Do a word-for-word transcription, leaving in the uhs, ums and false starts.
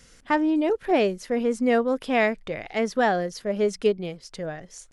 Have you no praise for his noble character as well as for his goodness to us?